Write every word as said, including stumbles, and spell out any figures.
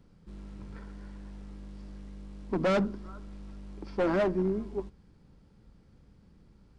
وبعد فهذه